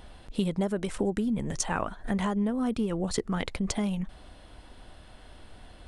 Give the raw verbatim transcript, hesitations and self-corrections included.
He had never before been in the tower, and had no idea what it might contain.